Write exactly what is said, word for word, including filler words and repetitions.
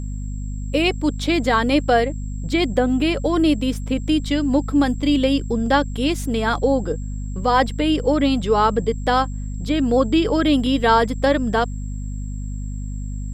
एह् पुच्छे जाने पर जे दंगे होने दी स्थिति च मुक्खमंत्री लेई उं'दा केह् सनेहा होग, वाजपेयी होरें जोआब दित्ता जे मोदी होरें गी राजधर्म दा